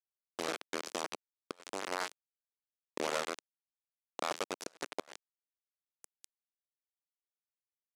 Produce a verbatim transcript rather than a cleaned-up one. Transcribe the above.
when it's not right, whatever. Uh, but the second part,